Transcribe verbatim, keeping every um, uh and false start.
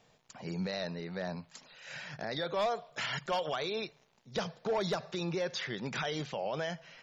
Amen, Amen。誒，若果各位入過入邊嘅團契伙咧，